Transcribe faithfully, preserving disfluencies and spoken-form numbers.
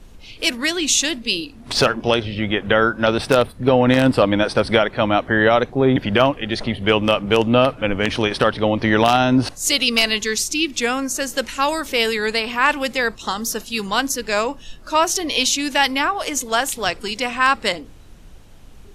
It really should be. Certain places you get dirt and other stuff going in, so I mean that stuff's got to come out periodically. If you don't, it just keeps building up and building up, and eventually it starts going through your lines. City Manager Steve Jones says the power failure they had with their pumps a few months ago caused an issue that now is less likely to happen.